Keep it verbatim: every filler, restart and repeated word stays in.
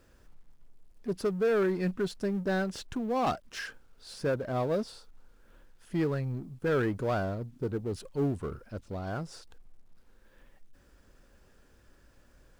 "It's a very interesting dance to watch," said Alice, feeling very glad that it was over at last.